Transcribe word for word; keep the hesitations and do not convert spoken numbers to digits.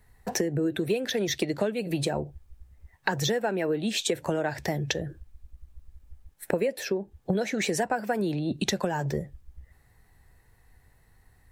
Kwiaty były tu większe niż kiedykolwiek widział, a drzewa miały liście w kolorach tęczy. W powietrzu unosił się zapach wanilii i czekolady.